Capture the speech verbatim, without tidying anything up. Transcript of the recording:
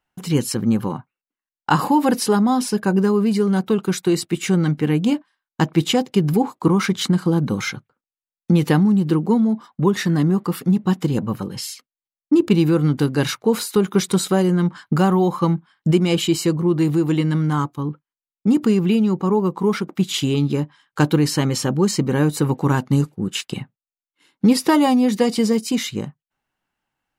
смотреться в него. А Ховард сломался, когда увидел на только что испеченном пироге отпечатки двух крошечных ладошек. Ни тому, ни другому больше намеков не потребовалось. Ни перевернутых горшков с только что сваренным горохом, дымящейся грудой вываленным на пол, ни появления у порога крошек печенья, которые сами собой собираются в аккуратные кучки. Не стали они ждать и затишья.